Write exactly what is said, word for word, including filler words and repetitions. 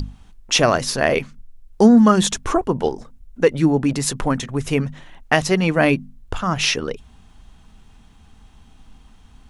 shall I say, almost probable that you will be disappointed with him, at any rate partially.